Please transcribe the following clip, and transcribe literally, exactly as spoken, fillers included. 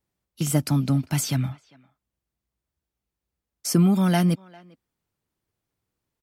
Ils attendent donc patiemment. Ce mourant-là n'est